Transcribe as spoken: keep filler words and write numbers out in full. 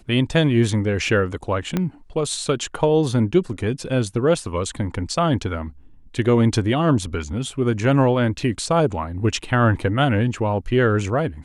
They intend using their share of the collection, plus such culls and duplicates as the rest of us can consign to them, to go into the arms business with a general antique sideline which Karen can manage while Pierre is writing.